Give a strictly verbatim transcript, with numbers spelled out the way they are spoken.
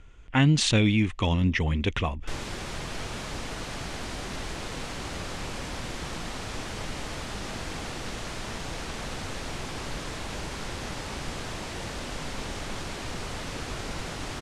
And so you've gone and joined a club.